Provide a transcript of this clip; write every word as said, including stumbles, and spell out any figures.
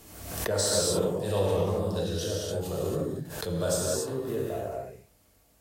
Caçador era el renom de Josep Pompeu, que en va ser propietari.